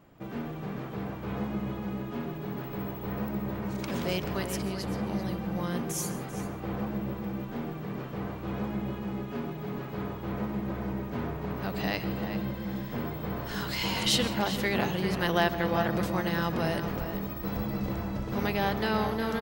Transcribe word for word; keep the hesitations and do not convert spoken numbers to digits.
Evade points can use them only once. Okay. Okay. Okay, I should have probably figured out how to use my lavender water before now, but... Oh my god, no, no, no,